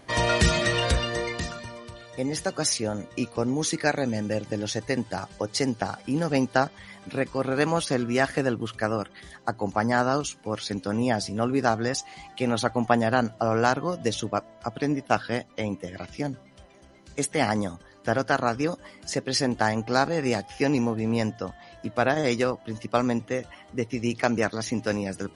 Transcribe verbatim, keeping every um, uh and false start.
En esta ocasión, y con música Remember de los setenta, ochenta y noventa, recorreremos el viaje del buscador, acompañados por sintonías inolvidables que nos acompañarán a lo largo de su aprendizaje e integración. Este año, Tarota Radio se presenta en clave de acción y movimiento, y para ello, principalmente, decidí cambiar las sintonías del